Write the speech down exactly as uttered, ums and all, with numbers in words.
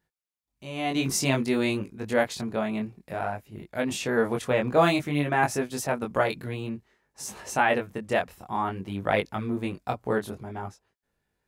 And you can see I'm doing the direction I'm going in. Uh, if you're unsure of which way I'm going, if you need a massive, just have the bright green side of the depth on the right. I'm moving upwards with my mouse.